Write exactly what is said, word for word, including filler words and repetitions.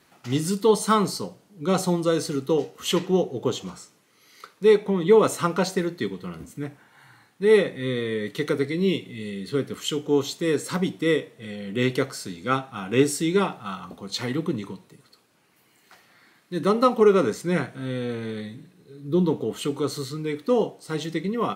水と酸素が存在すると腐食を起こします。で、この要は酸化しているっていうことなんですね。で、えー、結果的に、えー、そうやって腐食をして錆びて、えー、冷却水が冷水があこう茶色く濁っていると。でだんだんこれがですね、えー、どんどんこう腐食が進んでいくと最終的には